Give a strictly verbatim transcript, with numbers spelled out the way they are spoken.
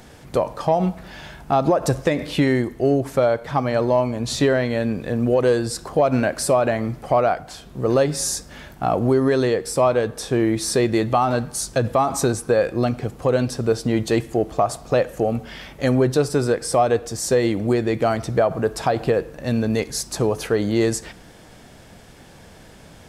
dot com. I'd like to thank you all for coming along and sharing in, in what is quite an exciting product release. Uh, we're really excited to see the advantage, advances that Lynk have put into this new G four Plus platform, and we're just as excited to see where they're going to be able to take it in the next two or three years.